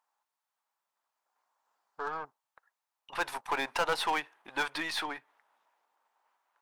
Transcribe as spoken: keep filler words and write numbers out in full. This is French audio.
Mmh. En fait, vous prenez une tarte à souris, une œuf de i souris.